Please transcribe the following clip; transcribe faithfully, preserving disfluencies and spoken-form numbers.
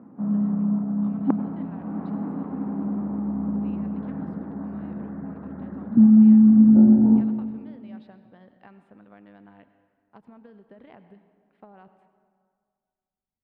Att man blir lite rädd för att